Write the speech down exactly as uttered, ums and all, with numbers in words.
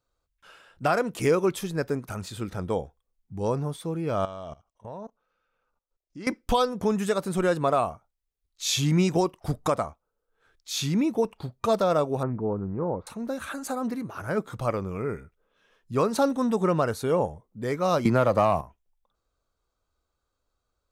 나름 개혁을 추진했던 당시 술탄도 뭔 헛소리야. 어? 입헌 곤주제 같은 소리 하지 마라. 짐이 곧 국가다. 짐이 곧 국가다라고 한 거는요, 상당히 한 사람들이 많아요. 그 발언을. 연산군도 그런 말 했어요. 내가 이 나라다.